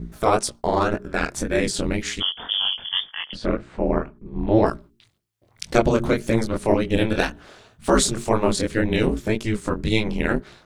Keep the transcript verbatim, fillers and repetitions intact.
thoughts on that today, so make sure you episode for more. A couple of quick things before we get into that. First and foremost, if you're new, thank you for being here.